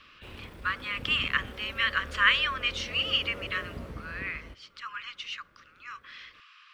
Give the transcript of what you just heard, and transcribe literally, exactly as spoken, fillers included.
만약에 안 되면 아, 자이언의 주의 이름이라는 곡을 신청을 해주셨군요.